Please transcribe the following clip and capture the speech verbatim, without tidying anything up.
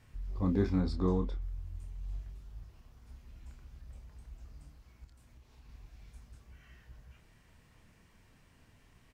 Condition is good.